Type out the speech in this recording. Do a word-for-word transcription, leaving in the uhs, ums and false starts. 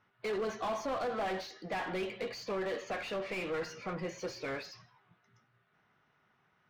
It was also alleged that Lake extorted sexual favors from his sisters.